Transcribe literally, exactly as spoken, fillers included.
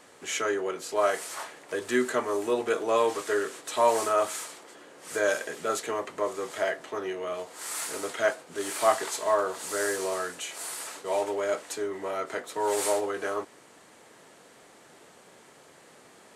to show you what it's like. They do come a little bit low, but they're tall enough that it does come up above the pack plenty well. And the pack, the pockets are very large. Go all the way up to my pectorals, all the way down.